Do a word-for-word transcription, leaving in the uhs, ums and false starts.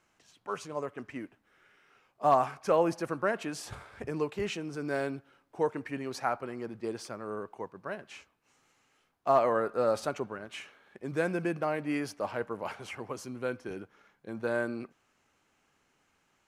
dispersing all their compute uh, to all these different branches in locations, and then core computing was happening at a data center or a corporate branch, uh, or a, a central branch. And then the mid nineties, the hypervisor was invented, and then